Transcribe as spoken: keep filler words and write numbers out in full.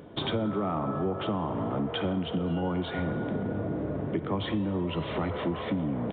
Turned round, walks on, and turns no more his head, because he knows a frightful fiend